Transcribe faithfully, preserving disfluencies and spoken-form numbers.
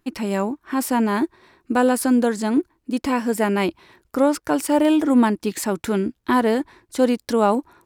मायथाइयाव हासनआ बालाचन्दरजों दिथा होजानाय क्रस कालचारेल रमान्टिक सावथुन आरो चरित्रआव